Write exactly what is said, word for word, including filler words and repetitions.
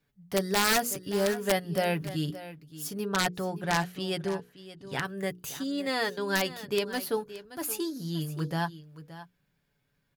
ꯗ last ꯑꯦꯌꯔꯕꯦꯟꯗꯔꯒꯤ cinematography ꯑꯗꯨ ꯌꯥꯝꯅ ꯊꯤꯅ ꯅꯨꯡꯉꯥꯏꯈꯤꯗꯦ ꯑꯃꯁꯨꯡ ꯃꯁꯤ ꯌꯦꯡꯕꯗ